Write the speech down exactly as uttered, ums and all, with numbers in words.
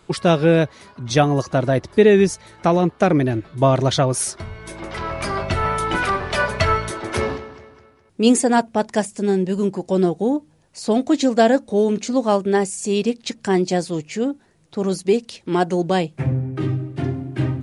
Уштагы жаңылыктарды айтып беребиз, таланттар менен баарлашабыз. Миң санат подкастынын бүгүнкү коногу соңку жылдары коомчулук алдына сейрек чыккан жазуучу Турузбек Мадылбай.